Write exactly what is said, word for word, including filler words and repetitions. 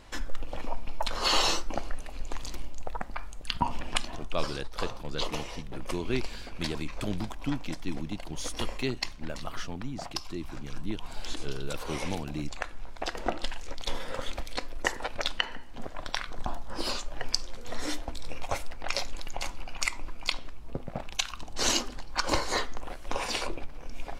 On parle de la traite transatlantique de Gorée, mais il y avait Tombouctou qui était, vous dites qu'on stockait la marchandise, qui était, il faut bien le dire, euh, affreusement laid.